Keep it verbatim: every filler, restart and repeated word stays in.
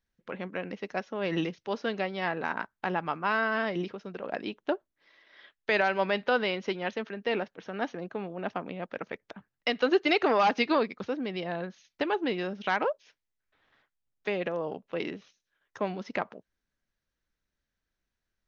Por ejemplo, en ese caso, el esposo engaña a la, a la mamá, el hijo es un drogadicto, pero al momento de enseñarse enfrente de las personas se ven como una familia perfecta. Entonces tiene como así como que cosas medias, temas medios raros, pero pues como música pop.